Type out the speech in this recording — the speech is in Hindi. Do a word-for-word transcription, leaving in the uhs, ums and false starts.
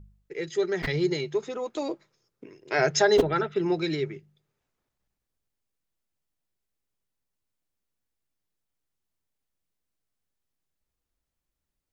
एक्चुअल में है ही नहीं, तो फिर वो तो अच्छा नहीं होगा ना फिल्मों के लिए भी।